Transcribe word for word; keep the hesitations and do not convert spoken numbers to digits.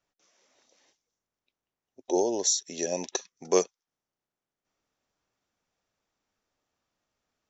голос янг б